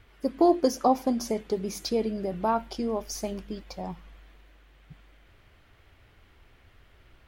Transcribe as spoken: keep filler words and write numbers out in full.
The Pope is often said to be steering the barque of Saint Peter.